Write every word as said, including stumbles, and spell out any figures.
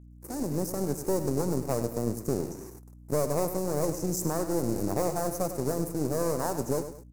kind of misunderstood the woman part of things, too. The, the whole thing where, oh, she's smarter and, and the whole house has to run through her and all the jokes.